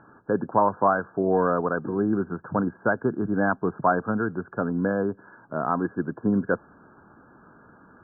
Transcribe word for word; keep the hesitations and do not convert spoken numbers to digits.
They had to qualify for uh, what I believe is his twenty-second Indianapolis five hundred this coming May. Uh, obviously, the team's got